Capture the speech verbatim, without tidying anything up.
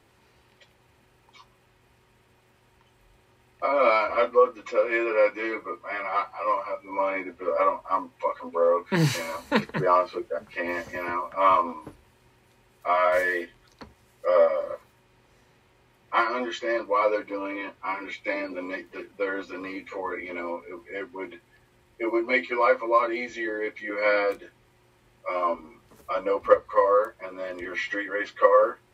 Uh, I'd love to tell you that I do, but man, I, I don't have the money to do it. I don't. I'm fucking broke. You know, to be honest with you, I can't. You know, um, I, uh, I understand why they're doing it. I understand the need, that there's a need for it. You know, it, it would, it would make your life a lot easier if you had, um, a no prep car and then your street race car.